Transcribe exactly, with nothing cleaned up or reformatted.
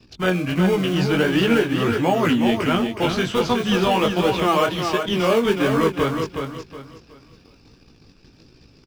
Semaine du nouveau ministre de la Ville et du Logement, Olivier Klein. Pour ses soixante-dix ans, la Fondation Aralis innove et développe